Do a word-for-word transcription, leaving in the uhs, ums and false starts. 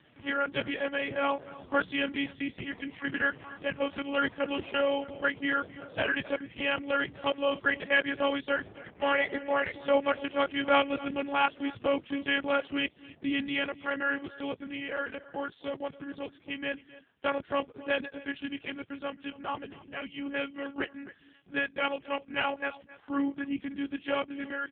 Here on W M A L, R C M B C, senior contributor and host of the Larry Kudlow Show, right here, Saturday, seven p m Larry Kudlow, great to have you as always, sir. Good morning, good morning. So much to talk to you about. Listen, when last we spoke, Tuesday of last week, the Indiana primary was still up in the air, and of course, uh, once the results came in, Donald Trump then officially became the presumptive nominee. Now, you have uh, written that Donald Trump now has to prove that he can do the job of the American